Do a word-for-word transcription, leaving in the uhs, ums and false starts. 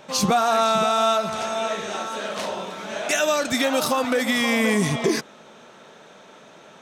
یه بار دیگه میخوام بگی